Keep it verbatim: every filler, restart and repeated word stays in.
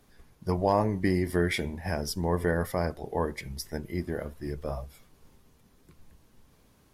The Wang Bi version has more verifiable origins than either of the above.